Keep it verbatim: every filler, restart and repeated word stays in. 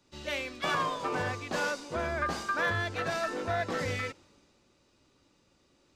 Dame Maggie doesn't work. Maggie doesn't work.